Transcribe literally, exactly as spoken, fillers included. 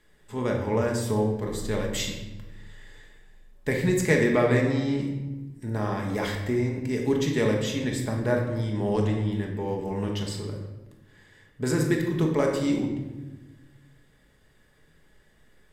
Golfové hole jsou prostě lepší. Technické vybavení na jachting je určitě lepší než standardní, módní nebo volnočasové. Beze zbytku to platí u